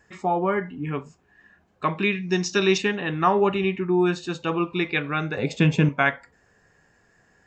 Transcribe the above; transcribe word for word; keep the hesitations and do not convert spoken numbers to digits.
forward, you have completed the installation, and now what you need to do is just double click and run the extension pack.